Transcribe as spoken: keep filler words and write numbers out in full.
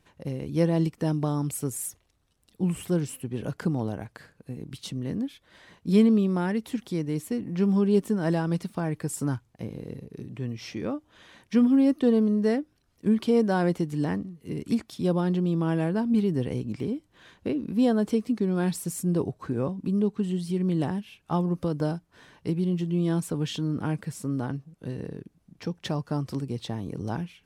e, yerellikten bağımsız, uluslararası bir akım olarak e, biçimlenir. Yeni mimari Türkiye'de ise Cumhuriyet'in alameti farikasına e, dönüşüyor. Cumhuriyet döneminde ülkeye davet edilen e, ilk yabancı mimarlardan biridir Egli ve Viyana Teknik Üniversitesi'nde okuyor. bin dokuz yüz yirmiler Avrupa'da e, Birinci Dünya Savaşı'nın arkasından e, çok çalkantılı geçen yıllar.